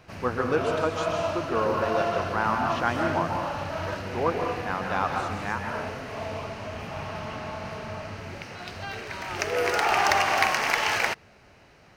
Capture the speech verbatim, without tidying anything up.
Where her lips touched the girl, they left a round, shiny mark, as Dorothy found out soon after.